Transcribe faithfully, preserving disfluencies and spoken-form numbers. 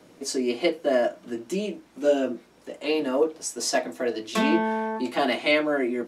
So you hit the the D the the A note. That's the second fret of the G. You kind of hammer your